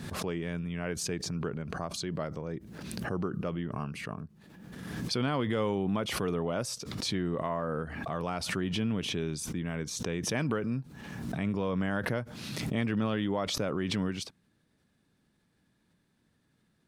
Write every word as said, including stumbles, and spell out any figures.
in the United States and Britain in Prophecy by the late Herbert W. Armstrong. So now we go much further west to our our last region, which is the United States and Britain, Anglo-America. Andrew Miller, you watched that region. We were just